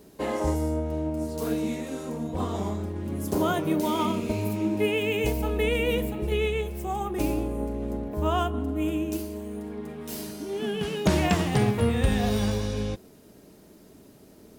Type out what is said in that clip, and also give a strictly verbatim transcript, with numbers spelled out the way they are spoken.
It's what you want. It's what you want. For me, for me, for me, for me, for me. Mm, yeah, yeah.